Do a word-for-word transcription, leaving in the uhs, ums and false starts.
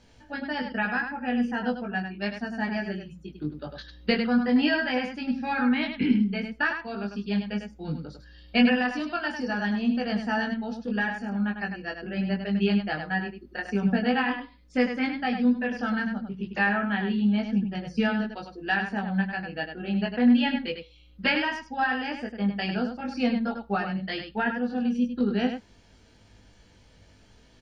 cuenta del trabajo realizado por las diversas áreas del Instituto. Del contenido de este informe destaco los siguientes puntos. En relación con la ciudadanía interesada en postularse a una candidatura independiente a una diputación federal, sesenta y una personas notificaron al I N E su intención de postularse a una candidatura independiente, de las cuales setenta y dos por ciento, cuarenta y cuatro solicitudes,